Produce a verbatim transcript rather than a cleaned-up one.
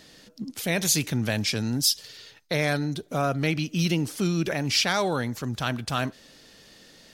fantasy conventions and uh, maybe eating food and showering from time to time.